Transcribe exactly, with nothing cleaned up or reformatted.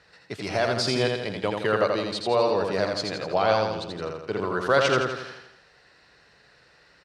If you haven't seen it and you don't care about being spoiled, or if you haven't seen it in a while and just need a bit of a refresher,